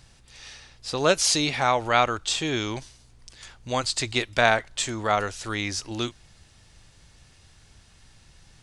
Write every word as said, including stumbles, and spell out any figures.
So let's see how router two wants to get back to router three's loop.